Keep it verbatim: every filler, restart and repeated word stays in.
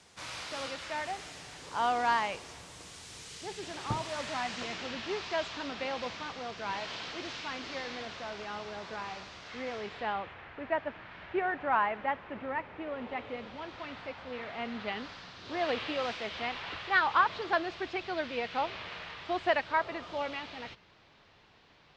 Shall we get started? All right. This is an all-wheel drive vehicle. The Juke does come available front-wheel drive. We just find here in Minnesota the all-wheel drive really sells. We've got the Pure Drive. That's the direct fuel-injected one point six liter engine. Really fuel efficient. Now, options on this particular vehicle. Full set of carpeted floor mats and a